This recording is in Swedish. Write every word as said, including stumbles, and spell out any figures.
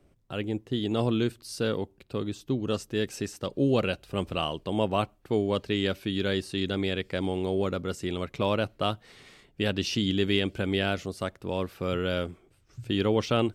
Argentina har lyft sig och tagit stora steg sista året framförallt. De har varit tvåa, trea, fyra i Sydamerika i många år där Brasilien har varit klar detta. Vi hade Chile V M-premiär som sagt var för eh, fyra år sedan.